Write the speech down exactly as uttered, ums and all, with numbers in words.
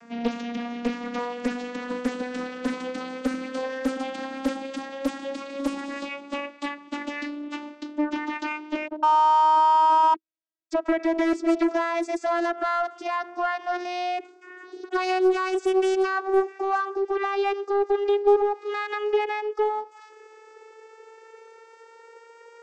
So for today's video guys, it's all about yang kuan ulit. Ngayon guys, hindi na buko ang kukulayan ko, kundi buruk na ng biyanan ko.